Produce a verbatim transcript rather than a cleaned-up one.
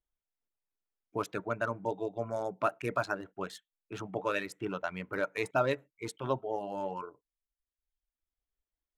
Pues te cuentan un poco cómo pa qué pasa después. Es un poco del estilo también, pero esta vez es todo por